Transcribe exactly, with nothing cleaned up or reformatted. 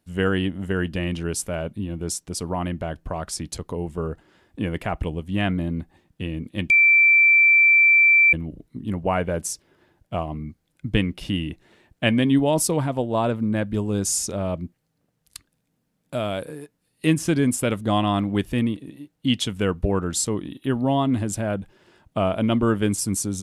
very, very dangerous that, you know, this this Iranian-backed proxy took over, you know, the capital of Yemen in in and you know why that's um, been key. And then you also have a lot of nebulous um, uh, incidents that have gone on within e- each of their borders. So Iran has had uh, a number of instances